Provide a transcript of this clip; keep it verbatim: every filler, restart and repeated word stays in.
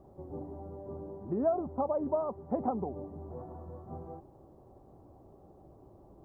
リアルサバイバーセカンド。